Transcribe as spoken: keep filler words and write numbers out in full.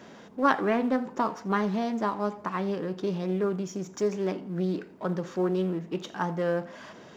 What random talks, my hands are all tired okay hello this is just like we on the phoning with each other